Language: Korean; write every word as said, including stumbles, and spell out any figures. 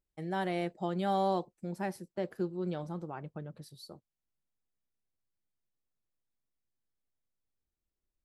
옛날에 번역 봉사했을 때 그분 영상도 많이 번역했었어.